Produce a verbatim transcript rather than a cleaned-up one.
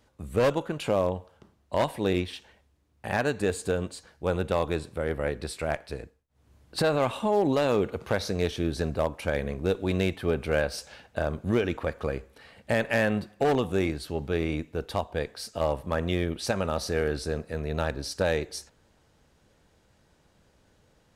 Verbal control, off leash, at a distance when the dog is very, very distracted. So there are a whole load of pressing issues in dog training that we need to address um, really quickly. And, and all of these will be the topics of my new seminar series in, in the United States.